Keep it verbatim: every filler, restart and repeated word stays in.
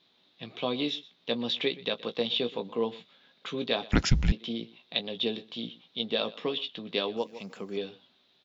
Employees demonstrate their potential for growth through their flexibility and agility in their approach to their work and career.